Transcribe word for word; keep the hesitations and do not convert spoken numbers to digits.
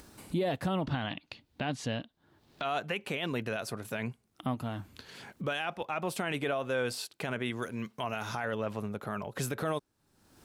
Yeah, kernel panic. That's it. Uh, they can lead to that sort of thing. Okay. But Apple Apple's trying to get all those kind of be written on a higher level than the kernel, because the kernel